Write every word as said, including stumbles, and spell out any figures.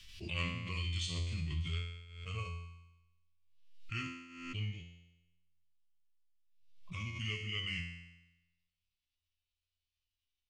तो आइंदा के साथ ही बन जाए, है ना। फिर तुम आलू पिला पिला नहीं